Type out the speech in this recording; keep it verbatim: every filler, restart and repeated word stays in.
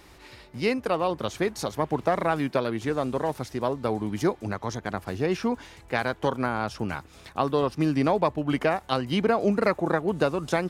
I entre d'altres fets, es va portar Ràdio i Televisió d'Andorra al Festival d'Eurovisió, una cosa que n'afegeixo, que ara torna a sonar. El dos mil dinou va publicar el llibre Un recorregut de dotze anys